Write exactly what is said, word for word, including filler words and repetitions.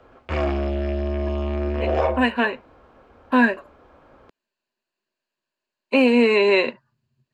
え、はいはい。はい。ええええええええ。